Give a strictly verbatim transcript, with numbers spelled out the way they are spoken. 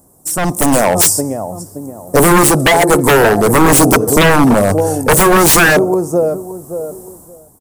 something else. Something else. If it was a bag of gold, if it was a diploma, if it was a